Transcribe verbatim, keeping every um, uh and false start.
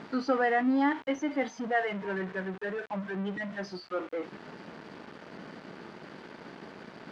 Su soberanía es ejercida dentro del territorio comprendido entre sus fronteras.